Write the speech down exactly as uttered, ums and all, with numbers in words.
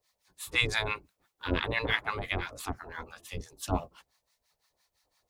season, uh, and you're not going to make it out of the second round this season. So